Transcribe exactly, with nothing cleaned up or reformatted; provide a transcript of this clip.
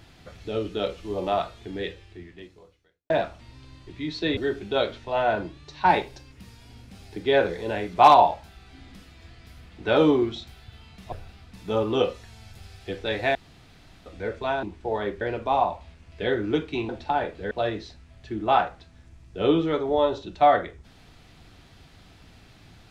those ducks will not commit to your decoy spread. Now, if you see a group of ducks flying tight together in a ball, those are the look. If they have, they're flying for a in a ball, they're looking tight, they're placed to light. Those are the ones to target.